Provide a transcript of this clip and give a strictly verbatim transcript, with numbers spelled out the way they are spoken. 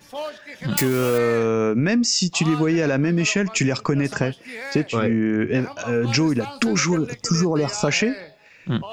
que euh, même si tu les voyais à la même échelle, tu les reconnaîtrais. Tu sais, tu, ouais. euh, Joe, il a toujours, toujours l'air fâché. Mm.